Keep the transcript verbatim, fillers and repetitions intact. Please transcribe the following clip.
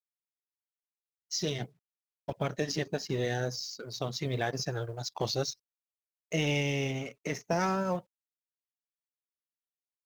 Sí, comparten ciertas ideas, son similares en algunas cosas. Eh, está